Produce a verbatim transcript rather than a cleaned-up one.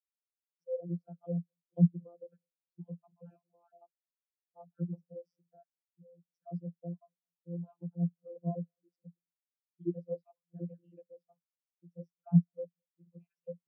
Siellä missä paljon loppuvuodelta ulkopuolella ja valtaisesti sitä, niin se asettaa ilmaa monelle valtuutusta viidesosa, melkein viidesosa itse asiassa päästöistä.